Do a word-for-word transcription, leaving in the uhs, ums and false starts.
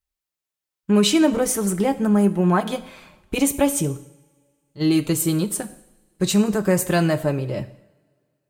Мужчина бросил взгляд на мои бумаги, переспросил. «Лита Синица? Почему такая странная фамилия?»